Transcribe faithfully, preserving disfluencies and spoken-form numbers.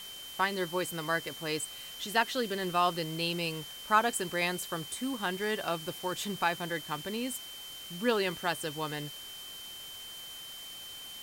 find their voice in the marketplace. She's actually been involved in naming products and brands from two hundred of the Fortune five hundred companies. Really impressive woman.